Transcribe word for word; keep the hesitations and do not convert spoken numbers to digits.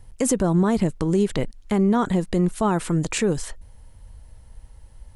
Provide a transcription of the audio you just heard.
Isabel might have believed it and not have been far from the truth.